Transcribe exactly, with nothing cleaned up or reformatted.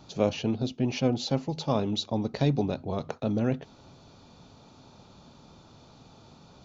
This version has been shown several times on the cable network American